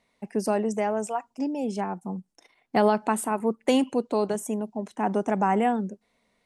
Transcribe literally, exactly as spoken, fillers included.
que os olhos delas lacrimejavam. Ela passava o tempo todo assim no computador trabalhando.